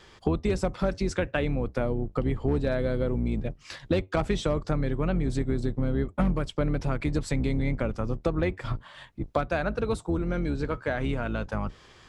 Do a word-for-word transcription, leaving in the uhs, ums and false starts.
होती है, सब हर चीज़ का टाइम होता है, वो कभी हो जाएगा अगर उम्मीद है। लाइक काफ़ी शौक था मेरे को ना म्यूज़िक व्यूज़िक में भी, बचपन में था कि जब सिंगिंग विंगिंग करता था तब लाइक पता है ना तेरे को स्कूल में म्यूज़िक का क्या ही हालत है।